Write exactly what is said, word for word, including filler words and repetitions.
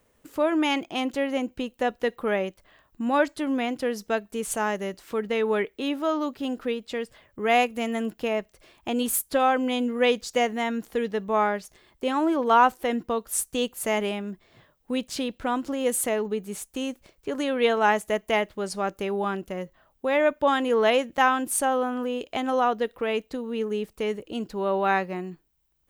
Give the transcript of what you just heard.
Four men entered and picked up the crate. More tormentors, Buck decided, for they were evil-looking creatures, ragged and unkempt, and he stormed and raged at them through the bars. They only laughed and poked sticks at him, which he promptly assailed with his teeth till he realized that that was what they wanted, whereupon he lay down sullenly and allowed the crate to be lifted into a wagon.